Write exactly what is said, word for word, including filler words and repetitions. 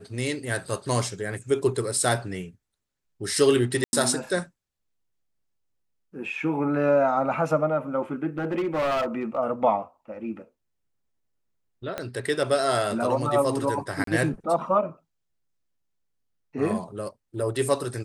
اتنين يعني اتناشر، يعني في بيتكم تبقى الساعة اتنين، والشغل بيبتدي الساعة ستة. الشغل على حسب، انا لو في البيت بدري بقى بيبقى أربعة تقريبا. لا انت كده بقى لو طالما دي انا فترة ولو رحت البيت امتحانات. متأخر ايه. اه لو لو دي فترة